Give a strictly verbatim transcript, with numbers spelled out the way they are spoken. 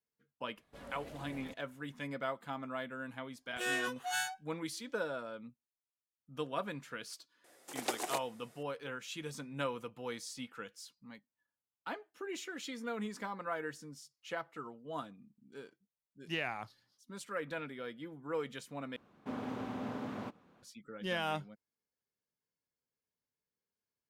like outlining everything about Kamen Rider and how he's Batman. When we see the the love interest, he's like, "Oh, the boy," or she doesn't know the boy's secrets. I'm like, I'm pretty sure she's known he's Kamen Rider since chapter one. Uh, yeah, it's Mister Identity. Like, you really just want to make a secret identity. Yeah. When-